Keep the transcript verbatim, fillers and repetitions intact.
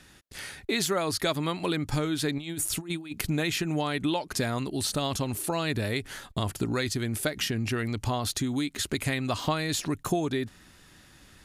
Israel's government will impose a new three-week nationwide lockdown that will start on Friday after the rate of infection during the past two weeks became the highest recorded.